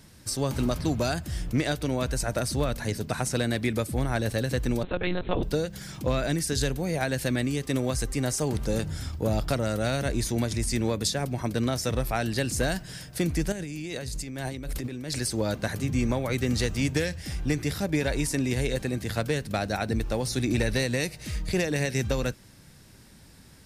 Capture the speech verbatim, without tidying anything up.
الأصوات المطلوبة مئة وتسعة أصوات، حيث تحصل نبيل بافون على ثلاثة وسبعين صوت وأنيس الجربوعي على ثمانية وستين صوت. وقرر رئيس مجلس نواب الشعب محمد الناصر رفع الجلسة في انتظار اجتماع مكتب المجلس وتحديد موعد جديد لانتخاب رئيس لهيئة الانتخابات بعد عدم التوصل إلى ذلك خلال هذه الدورة.